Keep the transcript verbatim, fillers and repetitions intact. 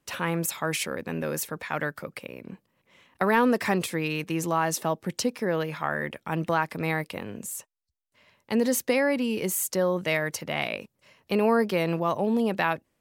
times harsher than those for powder cocaine. Around the country, these laws fell particularly hard on Black Americans. And the disparity is still there today. In Oregon, while only about